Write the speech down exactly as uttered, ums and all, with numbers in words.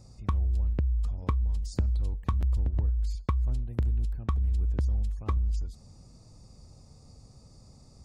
You know, one called Monsanto Chemical Works, funding the new company with his own funds as